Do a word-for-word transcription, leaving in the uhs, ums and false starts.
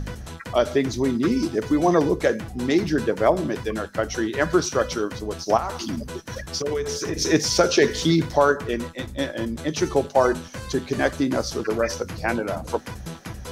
uh, things we need. If we want to look at major development in our country, infrastructure is what's lacking. So it's it's it's such a key part and an integral part to connecting us with the rest of Canada.